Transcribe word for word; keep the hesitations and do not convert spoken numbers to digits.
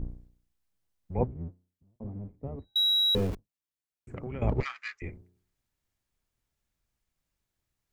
بابلو انا عرفتها في اولى اولى اعدادي.